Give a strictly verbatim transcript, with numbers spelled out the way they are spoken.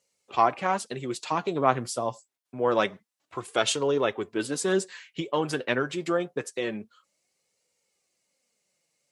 podcast, and he was talking about himself more like professionally, like with businesses. He owns an energy drink that's in